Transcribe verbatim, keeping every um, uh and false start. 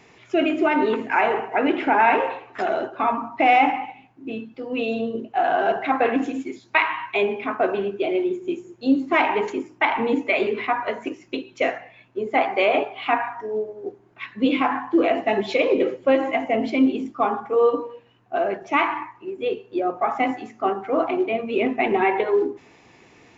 So this one is I, I will try uh, compare between uh, capability SISPEC and capability analysis. Inside the SISPEC means that you have a six picture. Inside there have to we have two assumptions. The first assumption is control uh, check. Is it your process is control, and then we have another